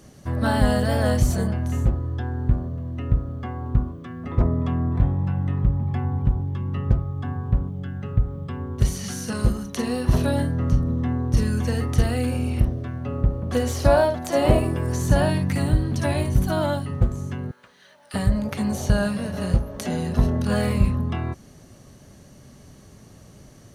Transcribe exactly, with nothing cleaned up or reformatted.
My adolescence. This is so different to the day. Disrupting second-rate thoughts and conservative play.